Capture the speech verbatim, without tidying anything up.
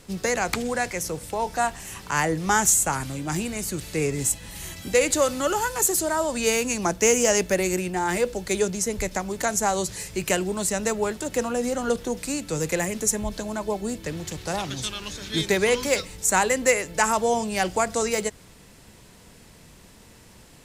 temperatura que sofoca al más sano, imagínense ustedes. De hecho, no los han asesorado bien en materia de peregrinaje porque ellos dicen que están muy cansados y que algunos se han devuelto, es que no les dieron los truquitos de que la gente se monte en una guaguita en muchos tramos. No y usted ve que salen de Dajabón y al cuarto día ya